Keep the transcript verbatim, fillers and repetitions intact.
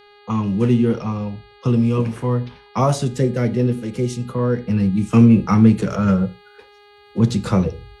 um, what are you um, pulling me over for? I also take the identification card and then, you feel me? I make a, uh, what you call it?